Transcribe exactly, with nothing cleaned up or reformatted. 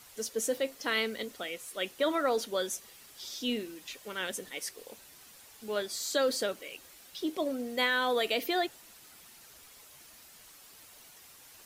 the specific time and place. Like, Gilmore Girls was huge when I was in high school. Was so, so big. People now, like, I feel like